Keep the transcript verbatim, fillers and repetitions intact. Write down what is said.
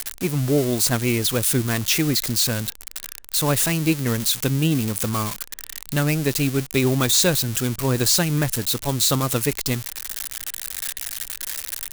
Even walls have ears where Fu Manchu is concerned, so I feigned ignorance of the meaning of the mark, knowing that he would be almost certain to employ the same methods upon some other victim.